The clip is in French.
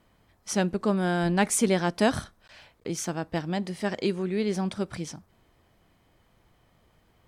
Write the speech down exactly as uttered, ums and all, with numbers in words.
C'est un peu comme un accélérateur et ça va permettre de faire évoluer les entreprises.